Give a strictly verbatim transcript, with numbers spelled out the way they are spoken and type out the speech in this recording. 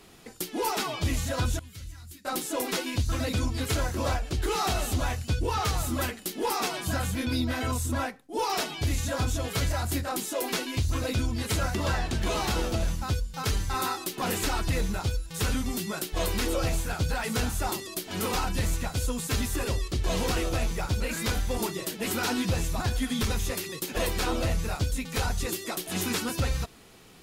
Když dělám si tam jsou lidi, plnej důvky takhle. Smack, smack, zazvím mý jméno Smack. Když dělám show, feťáci tam jsou lidi, plnej důvky takhle. A padesát jedna, sleduj movement, něco extra, Dryman Sound. Nová deska, sousedí sedou, volej penga, nejsme v pohodě, nejsme ani bezva, kylíme všechny, reklam metra, třikrát česka, přišli jsme z pekla.